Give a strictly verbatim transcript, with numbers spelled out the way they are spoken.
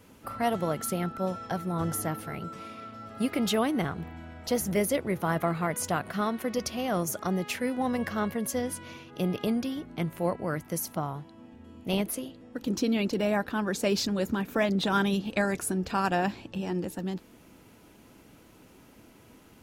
Incredible example of long-suffering. You can join them. Just visit revive our hearts dot com for details on the True Woman conferences in Indy and Fort Worth this fall. Nancy? We're continuing today our conversation with my friend Joni Eareckson Tada, and as I mentioned,